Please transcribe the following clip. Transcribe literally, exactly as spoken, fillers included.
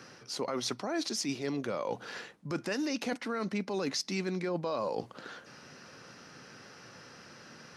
So I was surprised to see him go. But then they kept around people like Stephen Guilbeault.